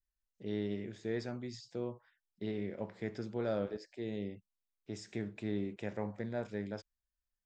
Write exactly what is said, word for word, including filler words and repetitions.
Eh, ¿ustedes han visto eh, objetos voladores que, que, es- que, que, que rompen las reglas?